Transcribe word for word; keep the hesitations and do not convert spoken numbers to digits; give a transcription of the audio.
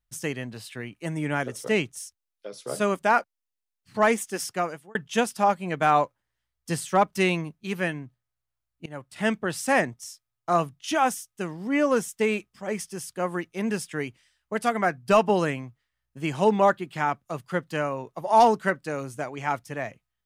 estate industry in the United That's States. Right. That's right. So if that price discover, if we're just talking about disrupting even, you know, ten percent of just the real estate price discovery industry, we're talking about doubling the whole market cap of crypto, of all cryptos that we have today.